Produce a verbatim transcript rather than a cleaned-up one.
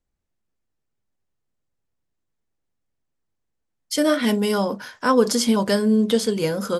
现在还没有啊，我之前有跟就是联合